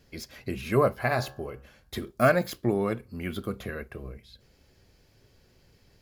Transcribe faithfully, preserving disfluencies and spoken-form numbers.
is your passport to unexplored musical territories.